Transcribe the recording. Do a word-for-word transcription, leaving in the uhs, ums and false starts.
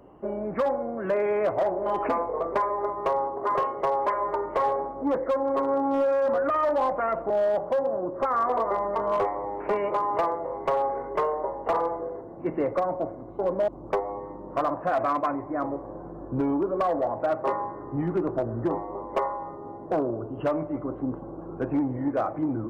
中来红一手老王把过后唱一在刚不说孬他让菜帮帮你项目男个是老王把女个是红军哦你详细给我清楚这这个女的比男